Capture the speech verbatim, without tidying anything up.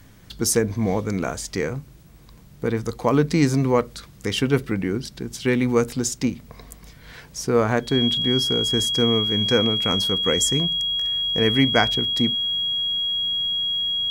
percent more than last year. But if the quality isn't what they should have produced, it's really worthless tea. So I had to introduce a system of internal transfer pricing, and every batch of tea